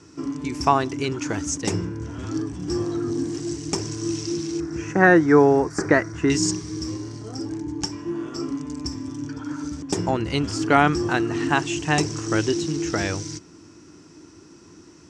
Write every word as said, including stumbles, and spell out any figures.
you find interesting. Share your sketches on Instagram and hashtag Crediton Trail.